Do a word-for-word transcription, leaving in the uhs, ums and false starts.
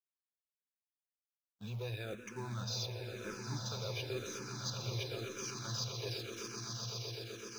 Lieber Herr Thomas, der Flugzeugabsturz ist ein Umstand, das vergessen.